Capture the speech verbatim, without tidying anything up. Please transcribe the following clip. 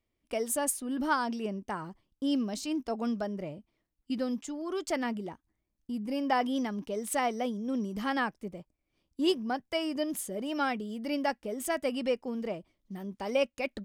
ಕೆಲ್ಸ ಸುಲ್ಭ ಆಗ್ಲಿ ಅಂತ ಈ ಮಷಿನ್ ತಗೊಂಡ್ಬಂದ್ರೆ ಇದೊಂಚೂರೂ ಚೆನಾಗಿಲ್ಲ, ಇದ್ರಿಂದಾಗಿ ನಮ್ ಕೆಲ್ಸ ಎಲ್ಲ ಇನ್ನೂ ನಿಧಾನ ಆಗ್ತಿದೆ. ಈಗ್ ಮತ್ತೆ ಇದನ್ ಸರಿ ಮಾಡಿ ಇದ್ರಿಂದ ಕೆಲ್ಸ ತೆಗಿಬೇಕೂಂದ್ರೆ ನನ್ ತಲೆ ಕೆಟ್ಟ್